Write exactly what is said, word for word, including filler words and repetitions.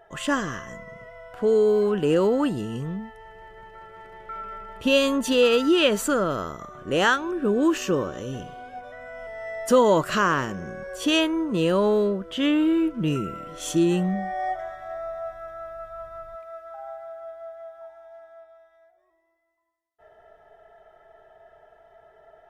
扇扑流萤。天阶夜色凉如水，坐看牵牛织女星。